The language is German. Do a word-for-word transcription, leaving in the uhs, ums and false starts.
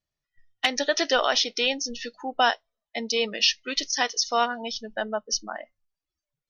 Ein Drittel der Orchideen sind für Kuba endemisch, Blütezeit ist vorrangig November bis Mai.